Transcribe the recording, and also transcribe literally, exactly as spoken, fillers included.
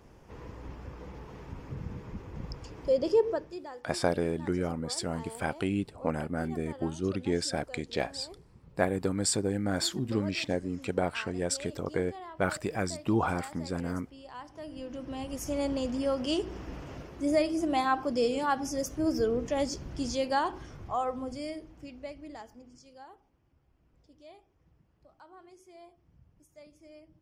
اثر لوی آرمسترانگ فقید، هنرمند بزرگ سبک جاز. در ادامه صدای مسعود رو میشنویم که بخشایی از کتاب وقتی از دو حرف میزنم YouTube में किसी ने नहीं दी होगी, जिस तरीके से मैं आपको दे रही हूँ, आप इस रेसिपी को ज़रूर ट्राई कीजिएगा और मुझे फीडबैक भी लाजमी दीजिएगा, ठीक है। तो अब हम इसे इस तरीके से